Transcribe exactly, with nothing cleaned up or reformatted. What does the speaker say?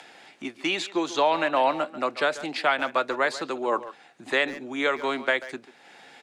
If this goes on and on, not just in China, but the rest of the world, then we are going back to